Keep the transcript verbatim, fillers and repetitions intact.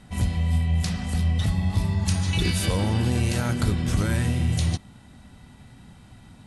If only I could pray.